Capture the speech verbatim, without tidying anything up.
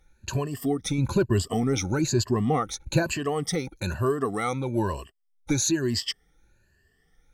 twenty fourteen Clippers owner's racist remarks captured on tape and heard around the world. The series